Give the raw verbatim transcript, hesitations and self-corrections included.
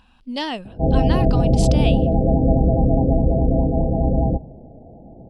No, I'm not going to stay.